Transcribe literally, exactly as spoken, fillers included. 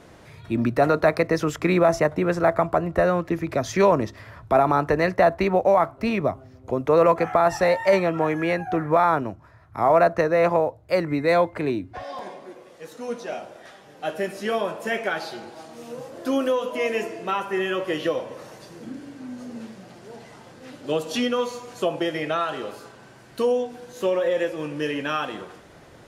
invitándote a que te suscribas y actives la campanita de notificaciones para mantenerte activo o activa con todo lo que pase en el movimiento urbano. Ahora te dejo el video clip. Escucha, atención, Tekashi. Tú no tienes más dinero que yo. Los chinos son billonarios. Tú solo eres un millonario.